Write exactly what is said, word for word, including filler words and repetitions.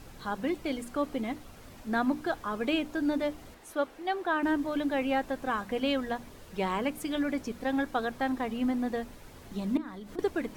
Hubble ടെലിസ്കോപ്പിന് നമുക്ക് അവിടെ എത്തുന്നത് സ്വപ്നം കാണാൻ പോലും കഴിയാത്തത്ര അകലെയുള്ള ഗാലക്സികളുടെ ചിത്രങ്ങൾ പകർത്താൻ കഴിയുമെന്നത് എന്നെ അത്ഭുതപ്പെടുത്തി.